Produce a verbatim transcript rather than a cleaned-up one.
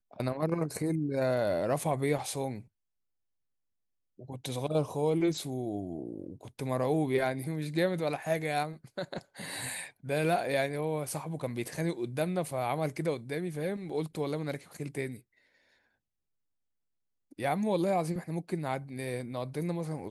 انا مره الخيل آه، رفع بيا حصان، وكنت صغير خالص و... وكنت مرعوب يعني مش جامد ولا حاجه يا عم. ده لا يعني هو صاحبه كان بيتخانق قدامنا فعمل كده قدامي، فاهم؟ قلت والله ما انا راكب خيل تاني. يا عم والله العظيم احنا ممكن نعد... نقضي لنا مثلا